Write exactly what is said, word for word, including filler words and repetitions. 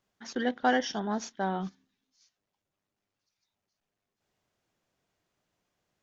مسئول کار شماستا.